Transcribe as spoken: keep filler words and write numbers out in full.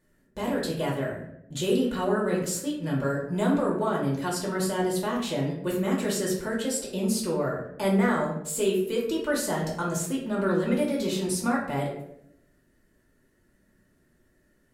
Better together. J D Power ranks Sleep Number number one in customer satisfaction with mattresses purchased in-store. And now, save fifty percent on the Sleep Number limited edition smart bed